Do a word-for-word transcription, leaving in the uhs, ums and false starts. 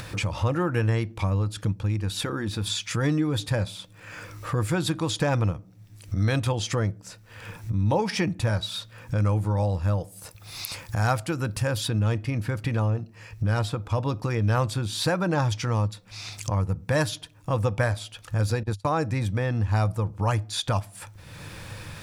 one hundred eight pilots complete a series of strenuous tests for physical stamina, mental strength, motion tests, and overall health. After the tests in nineteen fifty-nine, NASA publicly announces seven astronauts are the best of the best, as they decide these men have the right stuff.